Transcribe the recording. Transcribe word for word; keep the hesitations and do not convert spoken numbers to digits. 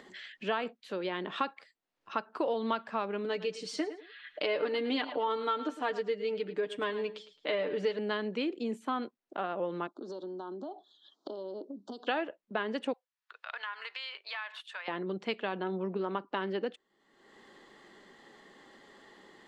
right to yani hak hakkı olmak kavramına geçişin e, önemi o anlamda sadece dediğin gibi göçmenlik e, üzerinden değil, insan e, olmak üzerinden de e, tekrar bence çok önemli bir yer tutuyor. Yani bunu tekrardan vurgulamak bence de